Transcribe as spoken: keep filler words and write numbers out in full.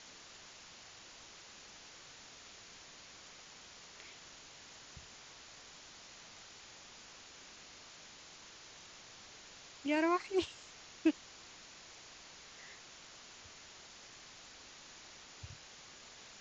يا روحي.